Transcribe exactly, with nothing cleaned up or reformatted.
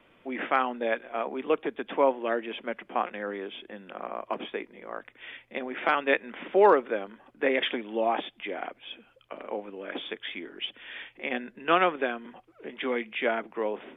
we found that uh, we looked at the twelve largest metropolitan areas in uh, upstate New York, and we found that in four of them, they actually lost jobs uh, over the last six years. And none of them enjoyed job growth